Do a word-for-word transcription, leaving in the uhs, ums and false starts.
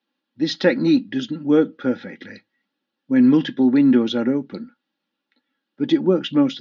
This technique doesn't work perfectly when multiple windows are open, but it works most